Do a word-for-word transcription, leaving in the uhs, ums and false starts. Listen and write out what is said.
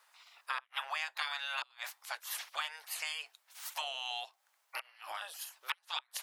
Uh, and we are going live for twenty-four hours. That's right,